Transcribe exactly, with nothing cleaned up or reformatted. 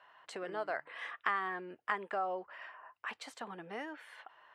to another, um, and go, I just don't want to move.